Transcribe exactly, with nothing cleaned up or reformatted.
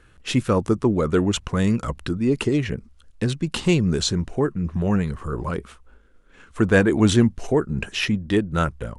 She felt that the weather was playing up to the occasion, as became this important morning of her life. For that it was important she did not doubt.